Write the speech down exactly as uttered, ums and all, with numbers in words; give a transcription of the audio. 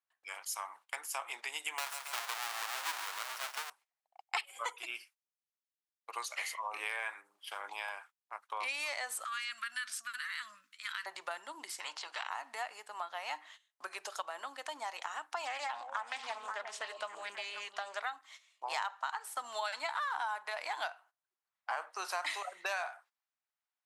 Ya, sama, kan sama, intinya gimana sampai gimana satu lagi terus S O Y N misalnya atau iya S O Y N bener sebenarnya yang yang ada di Bandung di sini juga ada gitu, makanya begitu ke Bandung kita nyari apa ya yang aneh yang nggak bisa ditemuin di Tangerang. Oh. Ya apaan semuanya ada ya nggak? Satu satu ada